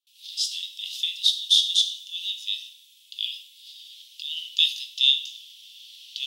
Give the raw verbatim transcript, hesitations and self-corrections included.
está em perfeitas condições, como podem ver, tá? Então não perca tempo.